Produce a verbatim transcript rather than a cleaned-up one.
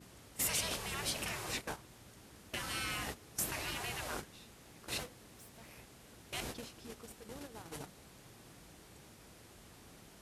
Jsi jejich nejlepší kámoška. Ale vztah jiný nemáš. Jakože vztah je těžký jako s tebou nevázat.